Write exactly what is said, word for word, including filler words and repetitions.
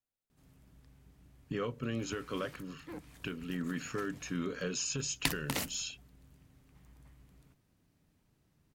The openings are collectively referred to as cisterns.